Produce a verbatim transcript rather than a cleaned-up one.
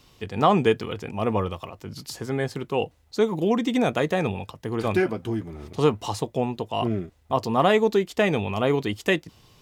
出て、なんでって言われて〇〇だからってずっと説明すると、それが合理的な大体のものを買ってくれたんですよ。例えばどういうものなの？例えばパソコンとか、うん、あと習い事行きたいのも習い事行きたいって